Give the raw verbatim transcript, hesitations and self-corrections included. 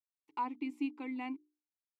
R T C कडल्यान